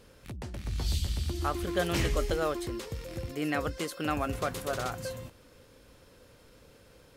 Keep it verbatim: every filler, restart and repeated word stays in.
Africa నుండి కొత్తగా వచ్చింది. దీన్ని ఎవరు తీసుకున్నా వన్ ఫార్టీ ఫోర్ అవర్స్